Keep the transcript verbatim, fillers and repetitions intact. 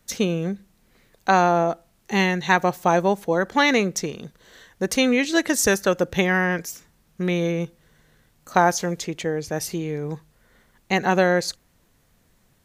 team uh, and have a five oh four planning team. The team usually consists of the parents, me, classroom teachers, S U, and others.